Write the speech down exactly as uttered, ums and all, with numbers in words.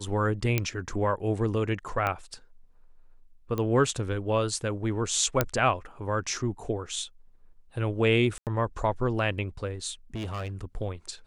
were a danger to our overloaded craft. But the worst of it was that we were swept out of our true course and away from our proper landing place behind the point.